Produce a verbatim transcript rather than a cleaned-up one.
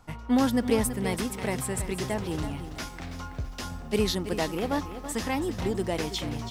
Можно приостановить процесс приготовления. Режим подогрева сохранит блюдо горячими.